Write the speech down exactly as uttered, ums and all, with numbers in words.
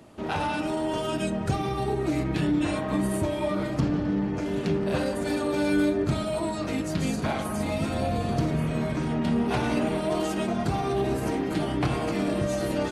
I don't wanna go, we've been there before. Everywhere I go leads me back to you. I don't wanna go, think I'm out of